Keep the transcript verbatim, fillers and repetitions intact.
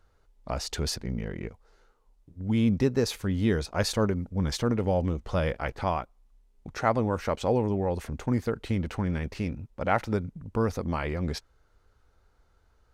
us to a city near you. We did this for years. I started, when I started Evolve Move Play, I taught traveling workshops all over the world from twenty thirteen to twenty nineteen. But after the birth of my youngest